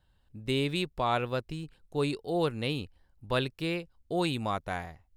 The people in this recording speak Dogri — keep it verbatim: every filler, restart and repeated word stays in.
देवी पार्वती कोई होर नेईं बल्के होई माता ऐ।